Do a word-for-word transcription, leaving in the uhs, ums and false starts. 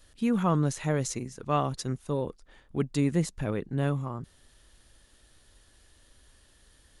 Few harmless heresies of art and thought would do this poet no harm.